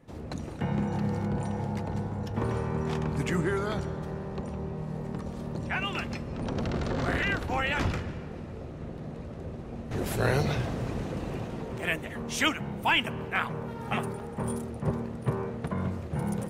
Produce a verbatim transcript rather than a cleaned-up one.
Did you hear that? Gentlemen, we're here for you. Your friend? Get in there. Shoot him. Find him now. Come on.